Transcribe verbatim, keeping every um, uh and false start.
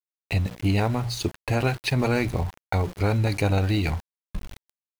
en iama subtera ĉambrego aŭ granda galerio.